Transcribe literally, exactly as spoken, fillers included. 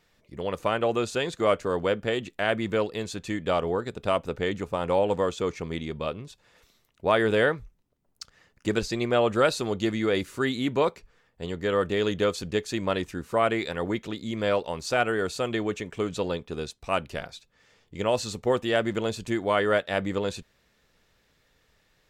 If you don't want to find all those things, go out to our webpage, abbeville institute dot org. At the top of the page, you'll find all of our social media buttons. While you're there, give us an email address, and we'll give you a free ebook, and you'll get our daily dose of Dixie Monday through Friday and our weekly email on Saturday or Sunday, which includes a link to this podcast. You can also support the Abbeville Institute while you're at Abbeville Institute.